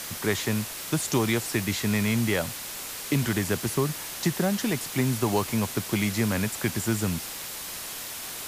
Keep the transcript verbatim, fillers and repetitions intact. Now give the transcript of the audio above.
Depression, the story of sedition in India. In today's episode, Chitranshul explains the working of the Collegium and its criticisms.